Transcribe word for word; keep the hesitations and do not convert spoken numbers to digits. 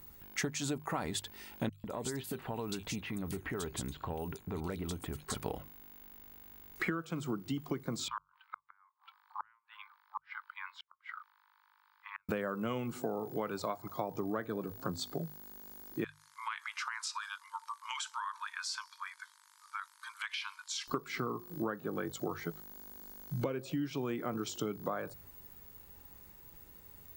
Churches of Christ, and others that followed the teaching of the Puritans called the regulative principle. Puritans were deeply concerned about grounding worship in Scripture. They are known for what is often called the regulative principle. It might be translated more, most broadly as simply the, the conviction that Scripture regulates worship, but it's usually understood by its